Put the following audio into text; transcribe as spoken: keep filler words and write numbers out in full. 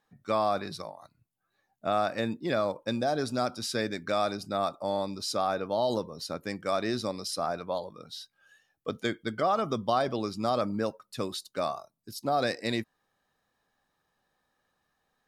God is on. Uh, and, you know, and that is not to say that God is not on the side of all of us. I think God is on the side of all of us. But the, the God of the Bible is not a milquetoast God. It's not a, any